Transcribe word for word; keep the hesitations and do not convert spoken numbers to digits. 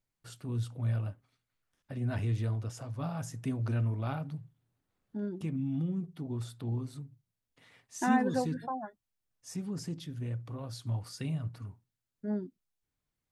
gostoso com ela ali na região da Savassi, tem o granulado, que é Hum. muito gostoso. Se Ah, eu já você, ouvi falar. se você estiver próximo ao centro, Hum.